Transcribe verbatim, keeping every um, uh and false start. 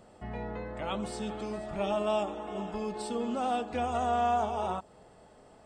Kam si tu prala bucu naga?